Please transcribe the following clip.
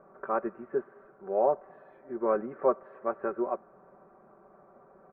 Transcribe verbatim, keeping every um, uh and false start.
gerade dieses Wort überliefert, was er so ab